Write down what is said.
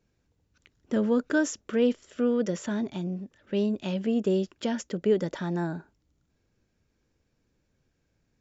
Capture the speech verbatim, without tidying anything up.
the workers braved through The Sun and rain every day just to build the tunnel